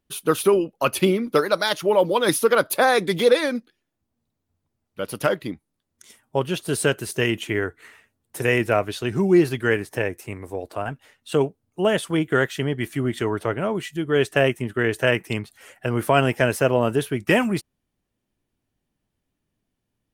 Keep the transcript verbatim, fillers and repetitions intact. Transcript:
they're still a team. They're in a match one-on-one. They still got a tag to get in. That's a tag team. Well, just to set the stage here, today's obviously who is the greatest tag team of all time. So last week, or actually maybe a few weeks ago, we were talking, oh, we should do greatest tag teams, greatest tag teams. And we finally kind of settled on this week. Then we